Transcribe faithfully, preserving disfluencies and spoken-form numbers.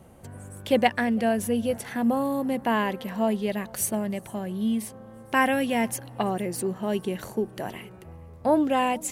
که به اندازه تمام برگ‌های رقصان پاییز برایت آرزوهای خوب دارد. عمرت